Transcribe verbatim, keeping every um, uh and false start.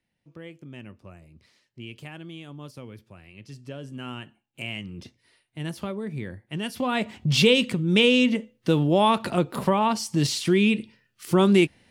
break, the men are playing. The academy almost always playing. It just does not end. And that's why we're here. And that's why Jake made the walk across the street from the